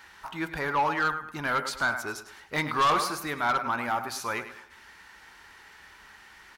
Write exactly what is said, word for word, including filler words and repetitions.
After you've paid all your, you know, expenses, and gross is the amount of money, obviously,